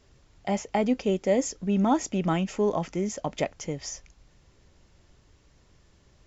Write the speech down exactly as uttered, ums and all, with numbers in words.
As educators we must be mindful of these objectives.